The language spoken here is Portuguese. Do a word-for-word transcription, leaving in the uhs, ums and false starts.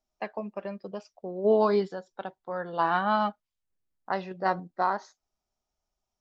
tá comprando todas as coisas para pôr lá, ajudar bastante.